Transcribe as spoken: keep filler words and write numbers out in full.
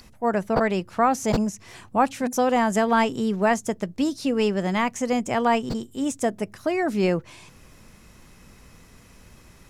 Port Authority crossings. Watch for slowdowns L I E west at the B Q E with an accident, L I E east at the Clearview.